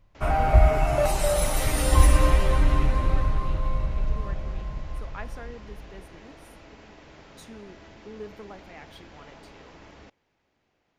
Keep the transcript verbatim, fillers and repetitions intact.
So I started this business to live the life I actually wanted to.